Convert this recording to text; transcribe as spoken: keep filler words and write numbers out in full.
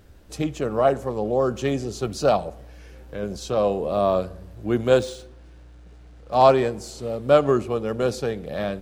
teaching right from the Lord Jesus himself. And so uh, we miss audience uh, members when they're missing, and